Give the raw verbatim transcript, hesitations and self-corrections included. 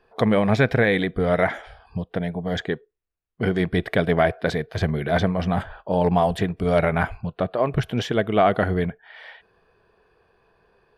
onhan se treilipyörä, mutta niin kuin myöskin hyvin pitkälti väittäisi, että se myydään semmoisena all mountain pyöränä, mutta että on pystynyt sillä kyllä aika hyvin